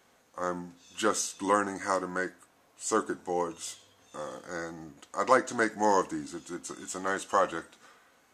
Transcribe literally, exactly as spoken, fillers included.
I'm just learning how to make circuit boards, uh, and I'd like to make more of these. It's, it's, it's a nice project.